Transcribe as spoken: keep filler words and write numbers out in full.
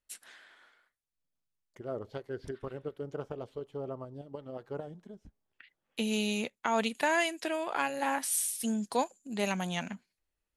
Claro, o sea que si por ejemplo tú entras a las ocho de la mañana, bueno, ¿a qué hora entras? Eh, ahorita entro a las cinco de la mañana.